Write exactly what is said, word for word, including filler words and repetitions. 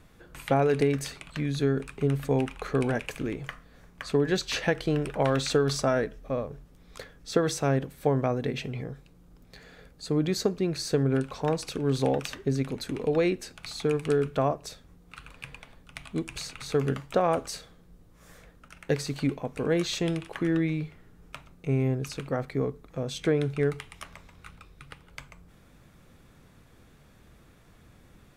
validate user info correctly. So we're just checking our server-side uh, server-side form validation here. So we do something similar. Const result is equal to await server dot oops server dot execute operation query, and it's a GraphQL uh, string here.